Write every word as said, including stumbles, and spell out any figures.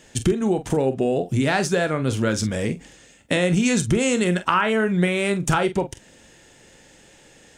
He's been to a Pro Bowl. He has that on his resume. And he has been an Iron Man type of